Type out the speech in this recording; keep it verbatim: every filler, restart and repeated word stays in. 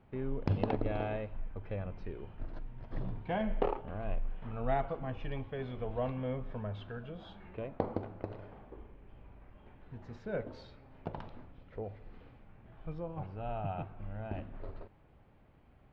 Two, and the other guy, okay on a two. Okay. All right. I'm going to wrap up my shooting phase with a run move for my Scourges. Okay. It's a six. Cool. Huzzah. Huzzah. All right.